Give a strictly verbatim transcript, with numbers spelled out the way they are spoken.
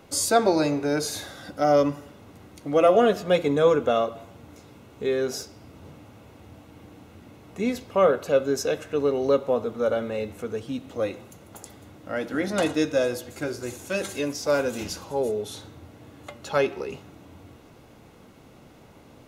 Assembling this, um, what I wanted to make a note about is these parts have this extra little lip on them that I made for the heat plate. Alright, the reason I did that is because they fit inside of these holes tightly.